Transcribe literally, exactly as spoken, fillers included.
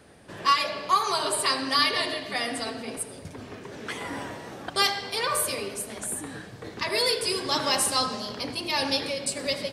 I almost have nine hundred friends on Facebook. But in all seriousness, I really do love West Albany and think I would make a terrific